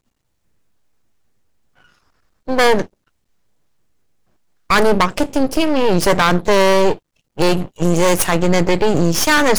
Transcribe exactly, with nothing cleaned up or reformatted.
근데, 아니, 마케팅 팀이 이제 나한테, 얘- 이제 자기네들이 이 시안을